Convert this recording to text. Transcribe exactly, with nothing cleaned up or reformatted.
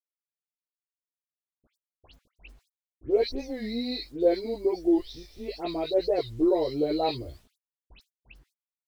Ɣletivi ɣi le nu nogo si si amadede blɔ le la me.